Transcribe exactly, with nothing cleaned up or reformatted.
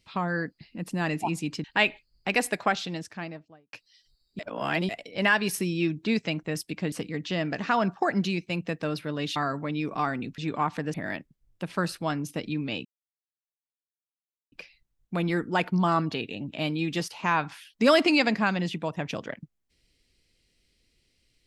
part. It's not as easy to, I, I guess the question is kind of like, you know, and obviously you do think this because at your gym, but how important do you think that those relationships are when you are new, because you offer the parent, the first ones that you make when you're like mom dating and you just have, the only thing you have in common is you both have children?